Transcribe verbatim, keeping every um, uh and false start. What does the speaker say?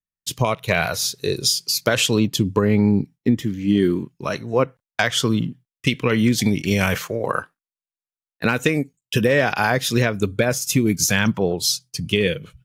podcast is especially to bring into view like what actually people are using the A I for. And I think today I actually have the best two examples to give.